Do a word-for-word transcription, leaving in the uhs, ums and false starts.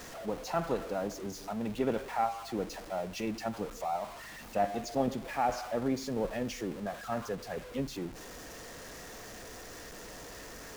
what template does is I'm going to give it a path to a, te a Jade template file that it's going to pass every single entry in that content type into.